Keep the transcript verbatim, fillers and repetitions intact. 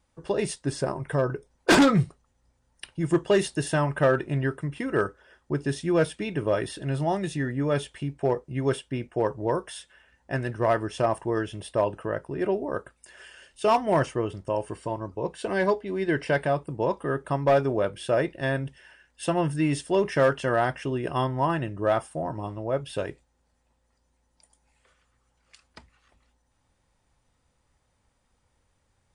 replaced the sound card. You've replaced the sound card in your computer with this U S B device, and as long as your U S B port, U S B port works and the driver software is installed correctly, it'll work. So I'm Morris Rosenthal for Phoner Books, and I hope you either check out the book or come by the website, and some of these flowcharts are actually online in draft form on the website.